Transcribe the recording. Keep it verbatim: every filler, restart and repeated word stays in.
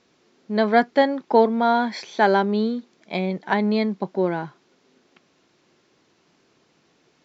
Navratan Korma Salami and Onion Pakora